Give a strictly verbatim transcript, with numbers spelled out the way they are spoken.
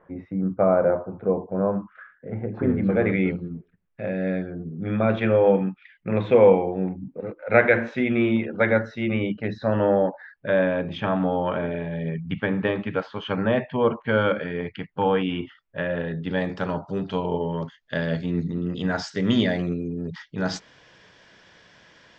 si impara purtroppo, no? E Sì, quindi sì, magari sì. eh, mi immagino, non lo so, un- ragazzini, ragazzini che sono, eh, diciamo, eh, dipendenti da social network e che poi eh, diventano appunto eh, in, in astemia, in, in